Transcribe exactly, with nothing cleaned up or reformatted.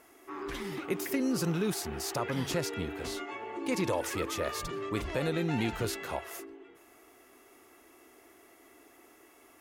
It thins and loosens stubborn chest mucus. Get it off your chest with Benylin Mucus Cough.